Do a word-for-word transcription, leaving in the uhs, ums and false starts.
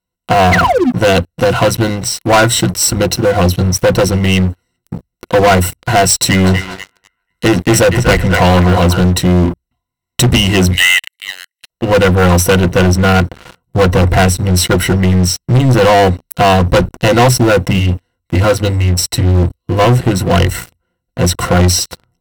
uh, that that husbands, wives should submit to their husbands. That doesn't mean a wife has to is, is at the beck and call of her husband to to be his maid, whatever else. That that is not what that passage in Scripture means means at all. Uh, but and also that the the husband needs to love his wife as Christ